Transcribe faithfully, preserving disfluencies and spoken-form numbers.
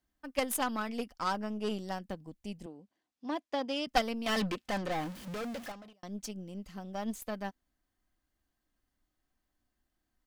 ಆ ಕೆಲ್ಸಾ ಮಾಡ್ಲಿಕ್ ಆಗಂಗೇ ಇಲ್ಲಂತ ಗೊತ್ತಿದ್ರೂ ಮತ್ತದೇ ತಲಿಮ್ಯಾಲ್ ಬಿತ್ತಂದ್ರ ದೊಡ್ಡ್ ಕಮರಿ ಅಂಚಿಗ್ ನಿಂತ್‌ಹಂಗ್ ಅನ್ಸ್ತದ.